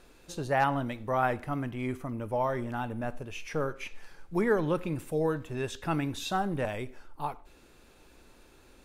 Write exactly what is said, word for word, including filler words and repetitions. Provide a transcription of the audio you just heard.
This is Alan McBride coming to you from Navarre United Methodist Church. We are looking forward to this coming Sunday, October